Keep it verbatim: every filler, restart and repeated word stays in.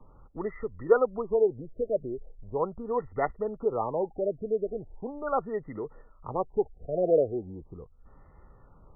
উনিশশো বিরানব্বই সালের বিশ্বকাপে জন্টি রোডস ব্যাটসম্যানকে রান আউট করার জন্য যখন শূন্য লাফিয়েছিল, আমার চোখ ছানা বড়া হয়ে গিয়েছিল।